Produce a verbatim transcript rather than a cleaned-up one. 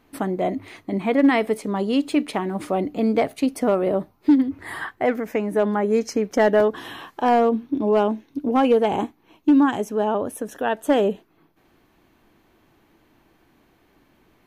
Fundent, then head on over to my YouTube channel for an in-depth tutorial. Everything's on my YouTube channel. Oh, well, while you're there, you might as well subscribe too.